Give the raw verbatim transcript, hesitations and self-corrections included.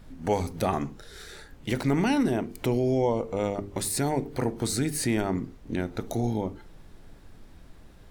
Богдан. Як на мене, то ось ця от пропозиція такого